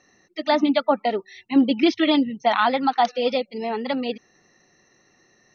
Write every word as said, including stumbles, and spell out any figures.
Fifth class నుంచే కొట్టారు. మేము డిగ్రీ స్టూడెంట్స్ సార్. ఆల్రెడీ మాకు ఆ స్టేజ్ అయిపోయింది. మేము అందరం